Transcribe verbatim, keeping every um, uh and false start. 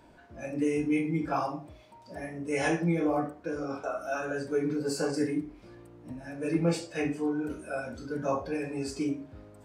and they made me calm and they helped me a lot. Uh, I was going to the surgery, and I am very much thankful uh, to the doctor and his team